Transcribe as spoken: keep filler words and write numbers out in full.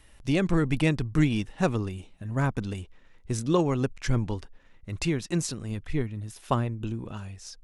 The Emperor began to breathe heavily and rapidly. His lower lip trembled, and tears instantly appeared in his fine blue eyes.